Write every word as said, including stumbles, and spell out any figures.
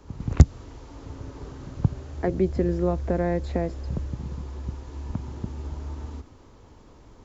обитель зла вторая часть